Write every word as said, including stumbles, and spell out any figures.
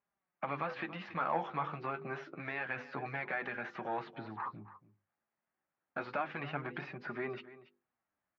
Aber was wir diesmal auch machen sollten, ist mehr Restaur- mehr geile Restaurants besuchen. Also da finde ich, haben wir ein bisschen zu wenig